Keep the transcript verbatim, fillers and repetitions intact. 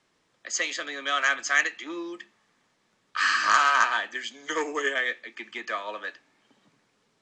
I sent you something in the mail and I haven't signed it? Dude. Ah, there's no way I, I could get to all of it.